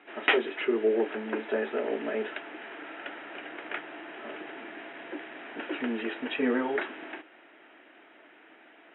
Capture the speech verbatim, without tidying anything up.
I suppose it's true of all of them these days. They're all made of the flimsiest materials.